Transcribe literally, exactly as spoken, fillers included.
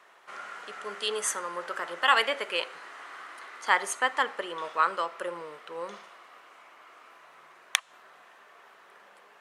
I puntini sono molto carini, però vedete che, cioè, rispetto al primo, quando ho premuto,